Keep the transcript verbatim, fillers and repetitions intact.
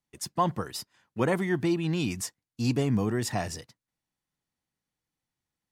It's bumpers. Whatever your baby needs, eBay Motors has it.